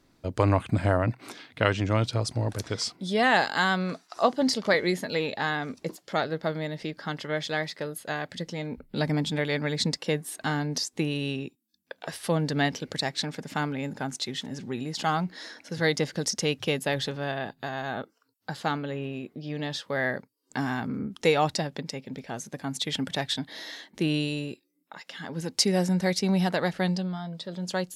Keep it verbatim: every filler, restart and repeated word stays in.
Bunreacht na HÉireann. Garra, do you want to tell us more about this? Yeah, um, up until quite recently, um, it's pro- there have probably been a few controversial articles, uh, particularly, in, like I mentioned earlier, in relation to kids, and the fundamental protection for the family in the Constitution is really strong. So it's very difficult to take kids out of a a, a family unit where um, they ought to have been taken because of the Constitutional protection. The I can't, was it two thousand thirteen we had that referendum on children's rights?